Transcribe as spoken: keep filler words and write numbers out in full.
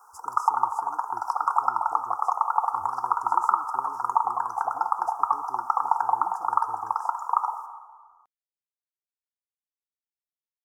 discuss some of Sandy Creek's upcoming projects and how they're positioned to elevate the lives of not just the people that go into their projects,